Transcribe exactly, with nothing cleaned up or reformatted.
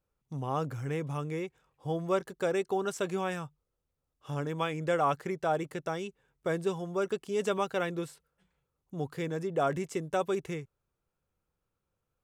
मां घणे भाङे होमवर्क करे कोन सघियो आहियां। हाणे मां ईंदड़ आख़िरी तारीख़ ताईं पंहिंजो होमवर्क कीअं जमा कराईंदुसि? मूंखे इन जी ॾाढी चिंता पई थिए।